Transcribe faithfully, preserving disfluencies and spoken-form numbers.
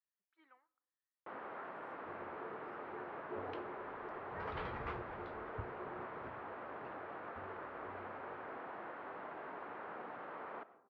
pilon.